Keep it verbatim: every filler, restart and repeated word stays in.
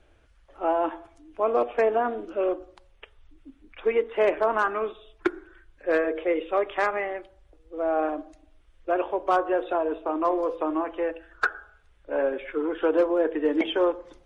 والا فعلا توی تهران هنوز کیس ها کمه و ولی خب بعضی از شهرستان ها و استان ها که شروع شده و اپیدمی شد